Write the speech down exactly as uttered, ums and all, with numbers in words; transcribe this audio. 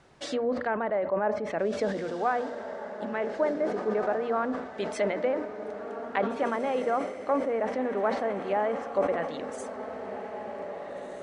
Gibus, Cámara de Comercio y Servicios del Uruguay, Ismael Fuentes y Julio Perdigón, P I T C N T, Alicia Maneiro, Confederación Uruguaya de Entidades Cooperativas.